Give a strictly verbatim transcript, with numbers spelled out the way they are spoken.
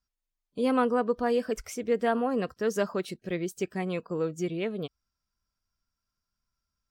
Я могла бы поехать к себе домой, но кто захочет провести каникулы в деревне?